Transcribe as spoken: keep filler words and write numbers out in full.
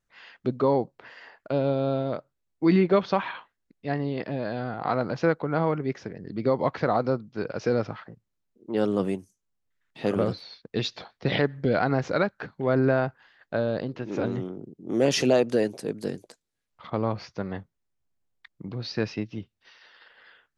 بتجاوب. آه واللي يجاوب صح يعني آه على الأسئلة كلها هو اللي بيكسب، يعني اللي بيجاوب أكتر عدد أسئلة صح يعني. يلا بينا. حلو ده. خلاص قشطة، تحب أنا أسألك ولا آه أنت تسألني؟ مم، ماشي، لا ابدأ انت، ابدأ انت. خلاص تمام. بص يا سيدي،